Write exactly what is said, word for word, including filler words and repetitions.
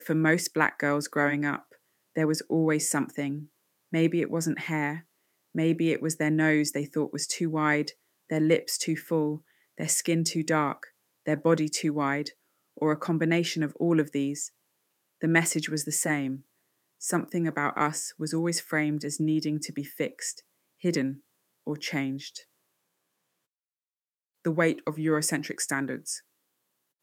for most black girls growing up, there was always something. Maybe it wasn't hair. Maybe it was their nose they thought was too wide, their lips too full, their skin too dark, their body too wide, or a combination of all of these. The message was the same. Something about us was always framed as needing to be fixed, hidden, or changed. The weight of Eurocentric standards.